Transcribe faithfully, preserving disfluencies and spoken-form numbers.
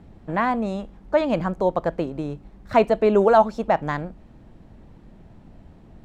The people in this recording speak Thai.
หน้านี้ก็ยังเห็นทำตัวปกติดีใครจะไปรู้เราเขาคิดแบบนั้น